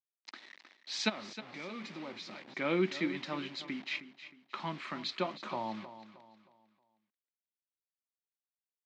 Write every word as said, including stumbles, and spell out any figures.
So, go to the website. Go to intelligent speech conference dot com.